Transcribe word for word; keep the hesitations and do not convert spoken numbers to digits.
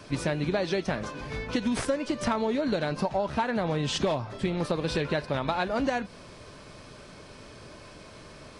نویسندگی و اجرای طنز که دوستانی که تمایل دارن تا آخر نمایشگاه توی این مسابقه شرکت کنن و الان در